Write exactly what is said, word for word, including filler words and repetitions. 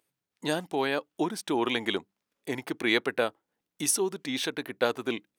ഞാൻ പോയ ഒരു സ്റ്റോറിലെങ്കിലും എനിക്ക് പ്രിയപ്പെട്ട ഇസോദ് ടീ ഷർട്ട് കിട്ടാത്തതിൽ